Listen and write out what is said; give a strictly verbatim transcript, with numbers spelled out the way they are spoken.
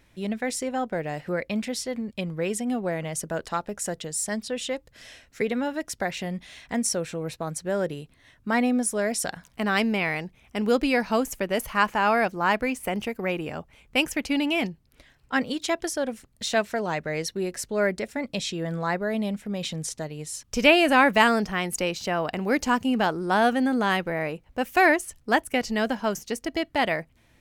the University of Alberta who are interested in, in raising awareness about topics such as censorship, freedom of expression, and social responsibility. My name is Larissa. And I'm Marin, and we'll be your hosts for this half hour of Library-Centric Radio. Thanks for tuning in. On each episode of Shelf for Libraries, we explore a different issue in library and information studies. Today is our Valentine's Day show, and we're talking about love in the library. But first, let's get to know the host just a bit better.